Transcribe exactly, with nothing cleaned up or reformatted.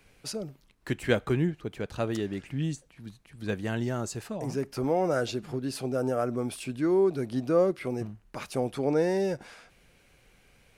que tu as connu, toi tu as travaillé avec lui, tu, tu, vous aviez un lien assez fort. Exactement, hein. J'ai produit son dernier album studio de Guy Dog, puis on est mmh. parti en tournée.